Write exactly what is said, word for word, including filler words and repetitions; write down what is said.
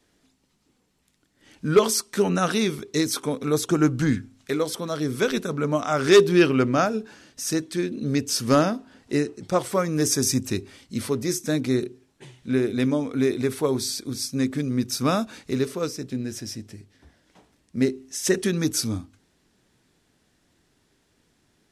Lorsqu'on arrive, et lorsque le but, et lorsqu'on arrive véritablement à réduire le mal, c'est une mitzvah et parfois une nécessité. Il faut distinguer les, les, les, les fois où, où ce n'est qu'une mitzvah et les fois où c'est une nécessité. Mais c'est une mitzvah.